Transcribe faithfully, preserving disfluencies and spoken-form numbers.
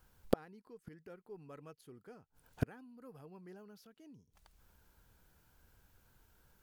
पानीको फिल्टरको मर्मत शुल्क राम्रो भाउमा मिलाउन सकेँ नि।